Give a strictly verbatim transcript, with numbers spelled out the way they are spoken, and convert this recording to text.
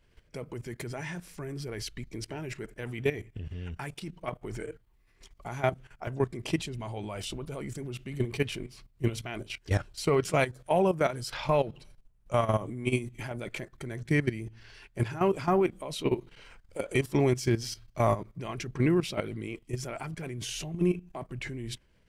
up with it because I have friends that I speak in Spanish with every day. Mm-hmm. I keep up with it. I have, I've worked in kitchens my whole life. So what the hell you think we're speaking in kitchens, you know, Spanish? Yeah. So it's like all of that has helped uh, me have that connectivity, and how, how it also uh, influences uh, the entrepreneur side of me is that I've gotten so many opportunities